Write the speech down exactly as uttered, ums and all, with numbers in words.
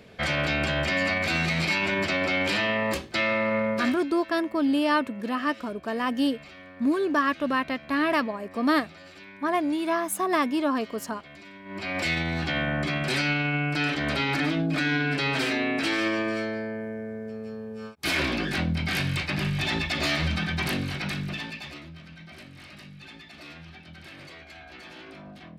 हाम्रो दोकानको लेआउट ग्राहकहरूका लागि मूल बाटोबाट टाढा भएकोमा मलाई निराशा लागिरहेको छ।